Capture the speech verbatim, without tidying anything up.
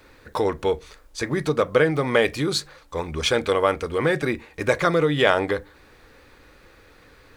colpo, seguito da Brandon Matthews con duecentonovantadue metri e da Cameron Young